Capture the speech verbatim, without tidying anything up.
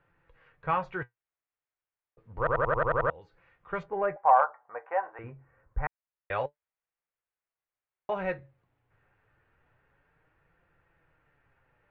Coster, Crystal Lake Park, McKenzie, Patterdale, all had